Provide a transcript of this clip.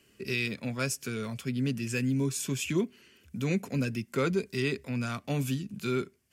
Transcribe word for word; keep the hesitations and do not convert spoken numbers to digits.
et on reste, entre guillemets, des animaux sociaux. Donc, on a des codes et on a envie de